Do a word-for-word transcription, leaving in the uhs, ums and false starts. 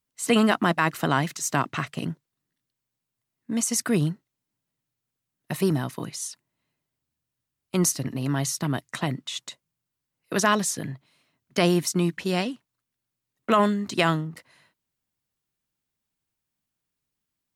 slinging up my bag for life to start packing. "Missus Green?" A female voice. Instantly, my stomach clenched. It was Alison, Dave's new P A. Blonde, young.